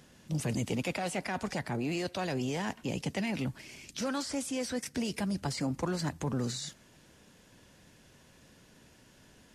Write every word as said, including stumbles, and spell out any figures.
Don Fernet tiene que quedarse acá porque acá ha vivido toda la vida y hay que tenerlo. Yo no sé si eso explica mi pasión por los por los